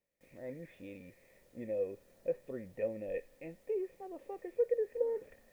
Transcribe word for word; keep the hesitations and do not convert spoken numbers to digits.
Man, you shitty. You know, that's three donuts. And these motherfuckers, look at this look.